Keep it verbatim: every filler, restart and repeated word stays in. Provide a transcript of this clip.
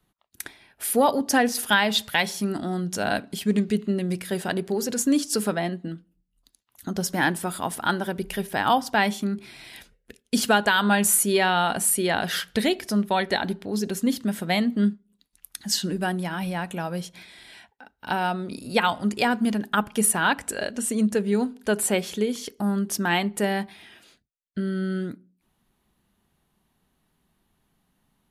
vorurteilsfrei sprechen und äh, ich würde ihn bitten, den Begriff Adipositas nicht zu verwenden und dass wir einfach auf andere Begriffe ausweichen. Ich war damals sehr, sehr strikt und wollte Adipositas nicht mehr verwenden. Das ist schon über ein Jahr her, glaube ich. Ähm, ja, und er hat mir dann abgesagt, das Interview tatsächlich, und meinte, mh,